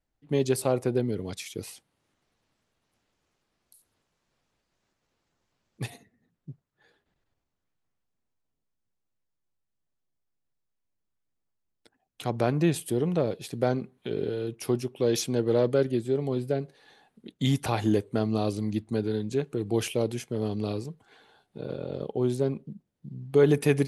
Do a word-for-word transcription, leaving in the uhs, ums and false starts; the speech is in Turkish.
gitmeye cesaret edemiyorum açıkçası. Ya ben de istiyorum da işte ben e, çocukla eşimle beraber geziyorum. O yüzden iyi tahlil etmem lazım gitmeden önce. Böyle boşluğa düşmemem lazım. E, o yüzden böyle tedirgin